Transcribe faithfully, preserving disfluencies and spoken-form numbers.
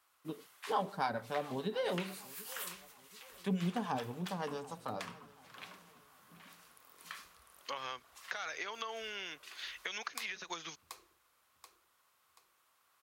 Não, cara, pelo amor de Deus. Tenho muita raiva, muita raiva dessa frase. Uhum. Cara, eu não... Eu nunca entendi essa coisa do...